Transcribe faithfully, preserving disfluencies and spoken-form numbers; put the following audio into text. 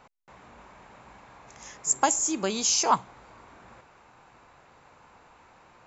спасибо еще